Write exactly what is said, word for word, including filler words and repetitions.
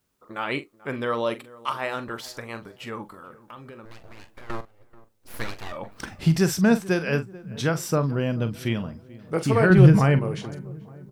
night, and they're like, I understand the Joker. I'm gonna think so. He dismissed it as just some random feeling. That's he what I do with his... my emotions.